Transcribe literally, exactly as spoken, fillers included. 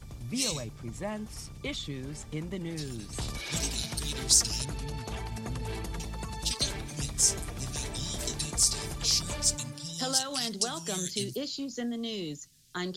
V O A presents Issues in the News. Check out Wix. They've got all the good stuff, shirts and pullovers. Hello and welcome to Issues in the News. I'm